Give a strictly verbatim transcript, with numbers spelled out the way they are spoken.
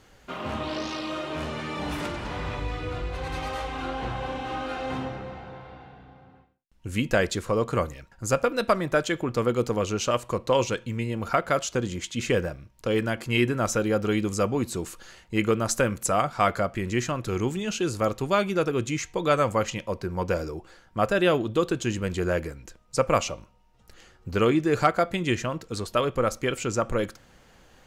Witajcie w Holokronie. Zapewne pamiętacie kultowego towarzysza w Kotorze imieniem H K czterdzieści siedem. To jednak nie jedyna seria droidów zabójców. Jego następca, H K pięćdziesiąt, również jest wart uwagi, dlatego dziś pogadam właśnie o tym modelu. Materiał dotyczyć będzie legend. Zapraszam. Droidy H K pięćdziesiąt zostały po raz pierwszy zaprojektowane